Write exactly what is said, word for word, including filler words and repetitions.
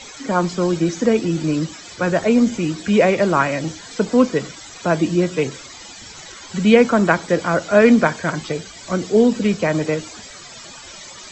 Council yesterday evening by the A N C P A Alliance, supported by the E F F. The D A conducted our own background check on all three candidates